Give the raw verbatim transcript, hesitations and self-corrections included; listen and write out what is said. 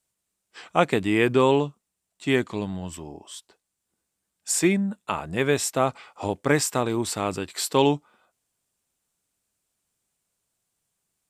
A keď jedol, tieklo mu z úst. Syn a nevesta ho prestali usádzať k stolu